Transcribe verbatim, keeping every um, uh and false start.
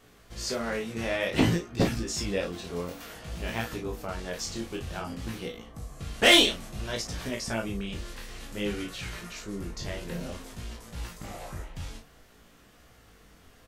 Sorry you had to see that, Luchador. You know, I have to go find that stupid um okay. Bam! Nice. Next time we meet, maybe we true Tango.